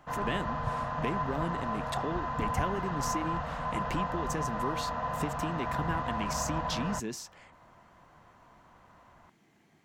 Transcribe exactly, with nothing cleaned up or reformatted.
for them. They run and they told, they tell it in the city, and people, it says in verse fifteen, they come out and they see Jesus,